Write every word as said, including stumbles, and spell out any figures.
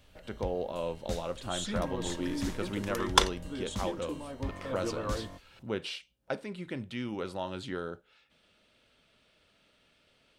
of a lot of time travel movies because we never really get out of the present, which I think you can do as long as you're